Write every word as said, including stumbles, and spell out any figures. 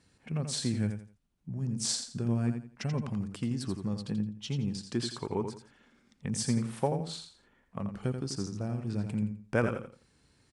I do not see her wince, though I drum upon the keys with most ingenious discords, and sing false on purpose as loud as I can bellow.